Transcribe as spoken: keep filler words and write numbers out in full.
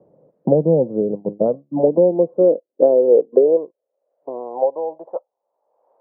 moda oldu diyelim bunlar. Moda olması yani benim moda oldukça